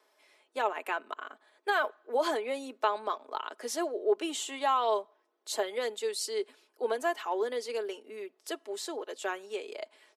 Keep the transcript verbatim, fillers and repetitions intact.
要来干嘛？那我很愿意帮忙啦，可是我我必须要承认，就是我们在讨论的这个领域，这不是我的专业耶。